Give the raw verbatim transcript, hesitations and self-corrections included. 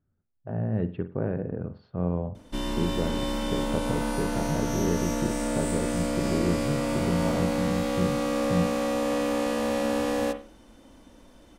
É, tipo, é, eu só fiz a dissertação de ser cavalheiro, de fazer a gentileza e tudo mais, né? Que, sim.